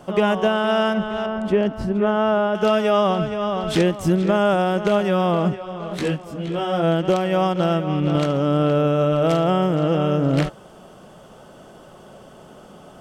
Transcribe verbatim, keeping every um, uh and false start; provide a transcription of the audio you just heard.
Gadan gitme dayan, gitme dayan, gitme dayan emme.